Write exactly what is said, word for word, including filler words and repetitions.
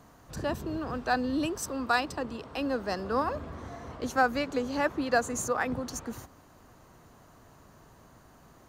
treffen und dann linksrum weiter die enge Wendung. Ich war wirklich happy, dass ich so ein gutes Gefühl